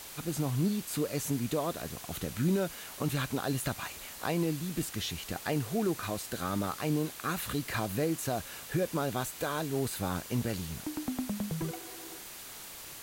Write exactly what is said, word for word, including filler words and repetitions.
Gab es noch nie zu essen wie dort, also auf der Bühne, und wir hatten alles dabei. Eine Liebesgeschichte, ein Holocaust-Drama, einen Afrika-Wälzer. Hört mal, was da los war in Berlin.